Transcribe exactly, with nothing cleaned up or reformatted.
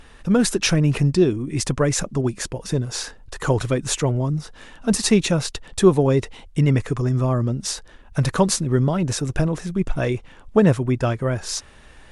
The most that training can do is to brace up the weak spots in us, to cultivate the strong ones, and to teach us to avoid inimical environments, and to constantly remind us of the penalties we pay whenever we digress.